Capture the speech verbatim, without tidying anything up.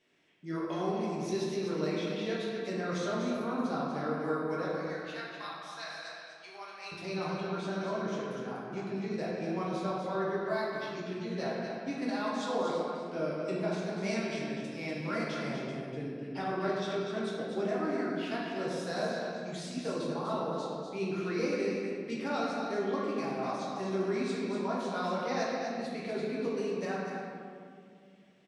your own existing relationships. And there are so many firms out there where whatever your checkbox says, you want to maintain one hundred percent ownership or not. You can do that. You want to sell part of your practice, you can do that. You can outsource the investment management and branch management and have a registered principal. Whatever your checklist says, you see those models being created because they're looking at us, and the reason we're Lifestyle Again is because we believe that